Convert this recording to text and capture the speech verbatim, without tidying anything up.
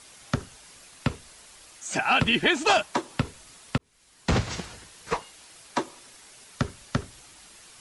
さあディフェンスだ。